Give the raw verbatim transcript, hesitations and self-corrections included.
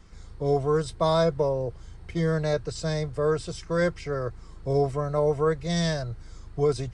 over his Bible, peering at the same verse of scripture over and over again? Was he